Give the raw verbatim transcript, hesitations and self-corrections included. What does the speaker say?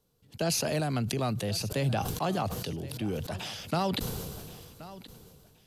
Tässä elämäntilanteessa tehdä ajattelutyötä. Nauti... Nauti...